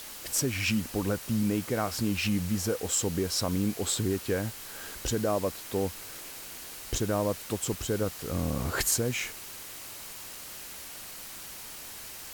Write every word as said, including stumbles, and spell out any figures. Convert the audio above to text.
Chceš žít podle té nejkrásnější vize o sobě samým, o světě, předávat to, předávat to, co předat uh, chceš.